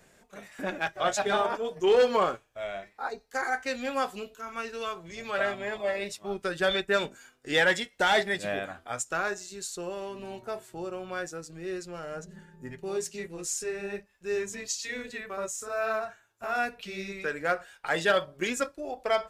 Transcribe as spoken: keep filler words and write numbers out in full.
Acho que ela mudou, mano. É. Aí, caraca, é mesmo, nunca mais eu a vi, mano, é mesmo. Aí, tipo, já metemos. E era de tarde, né? Tipo, era. As tardes de sol nunca foram mais as mesmas. Depois que você desistiu de passar aqui, tá ligado? Aí já brisa pro, pra,